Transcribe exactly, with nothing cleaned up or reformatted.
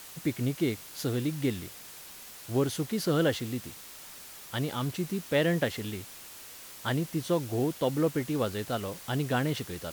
पिकनिकेक, सहलीक गेल्लीं. वर्सुकी सहल आशिल्ली ती. आनी आमची ती पॅरंट आशिल्ली. आनी तिचो घोव तबलो पेटी वाजयतालो आनी गाणे शिकयतालो.